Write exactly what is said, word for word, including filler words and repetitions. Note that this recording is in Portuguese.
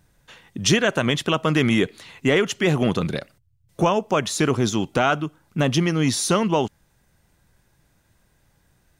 diretamente pela pandemia. E aí eu te pergunto, André, qual pode ser o resultado na diminuição do auxílio